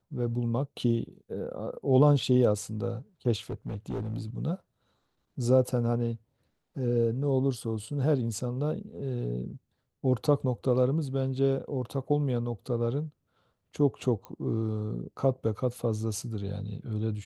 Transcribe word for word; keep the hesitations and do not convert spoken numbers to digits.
ve bulmak ki e, olan şeyi aslında keşfetmek diyelim biz buna. Zaten hani e, ne olursa olsun her insanla e, ortak noktalarımız bence ortak olmayan noktaların çok çok e, kat be kat fazlasıdır yani öyle